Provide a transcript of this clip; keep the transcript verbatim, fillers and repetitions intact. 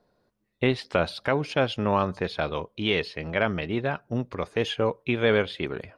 Estas causas no han cesado y es en gran medida un proceso irreversible.